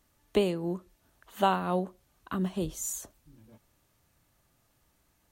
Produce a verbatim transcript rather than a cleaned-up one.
byw, ddaw, amheus.